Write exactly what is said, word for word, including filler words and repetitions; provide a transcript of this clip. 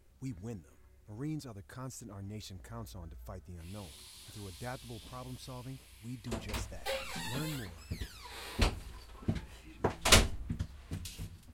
We win them. Marines are the constant our nation counts on to fight the unknown. And through adaptable problem solving, we do just that. Learn more.